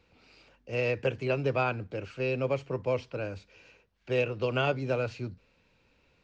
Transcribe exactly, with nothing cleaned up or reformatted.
eh, per tirar endavant, per fer noves propostes, per donar vida a la ciutat.